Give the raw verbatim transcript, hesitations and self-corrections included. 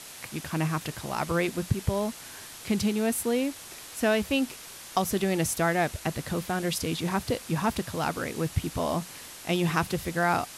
you kind of have to collaborate with people continuously. So I think also doing a startup at the co-founder stage, you have to you have to collaborate with people, and you have to figure out